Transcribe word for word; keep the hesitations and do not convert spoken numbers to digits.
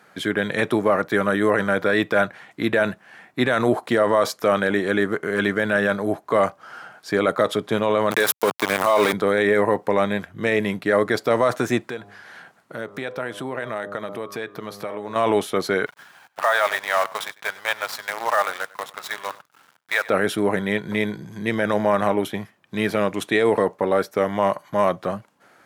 etuvartiona juuri näitä idän, idän, idän uhkia vastaan, eli, eli, eli Venäjän uhkaa. Siellä katsottiin olevan despottinen hallinto, ei eurooppalainen meininki. Ja oikeastaan vasta sitten Pietarin suuren aikana tuhatseitsemänsataaluvun alussa se rajalinja alkoi sitten mennä sinne Uralille, koska silloin Pietari suuri niin, niin nimenomaan halusi niin sanotusti eurooppalaistaa ma- maataan.